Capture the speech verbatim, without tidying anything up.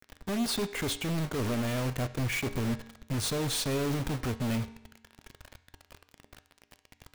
When Sir Tristram and Gouvernail gat them shipping, and so sailed into Brittany.